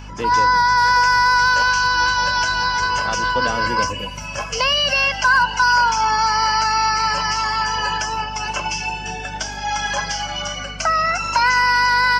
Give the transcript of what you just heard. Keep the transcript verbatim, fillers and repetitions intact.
देखिए आप इसको डांस भी कर सकते हैं।